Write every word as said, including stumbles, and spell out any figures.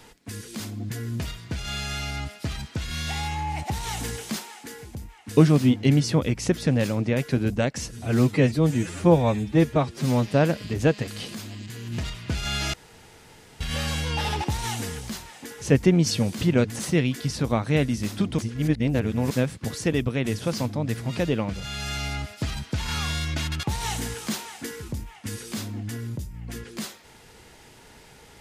Aujourd'hui, émission exceptionnelle en direct de Dax à l'occasion du forum départemental des A T E C. Cette émission pilote série qui sera réalisée tout au long de l'année a le nom neuf pour célébrer les soixante ans des Francas des Landes.